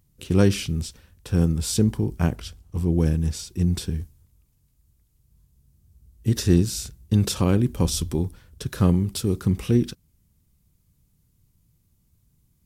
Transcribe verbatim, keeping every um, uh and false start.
Calculations turn the simple act of awareness into. It is entirely possible to come to a complete